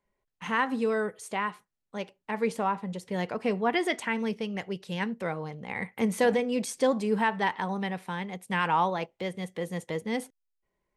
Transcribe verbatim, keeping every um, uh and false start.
have your staff like every so often just be like, okay, what is a timely thing that we can throw in there? And so then you still do have that element of fun. It's not all like business, business, business,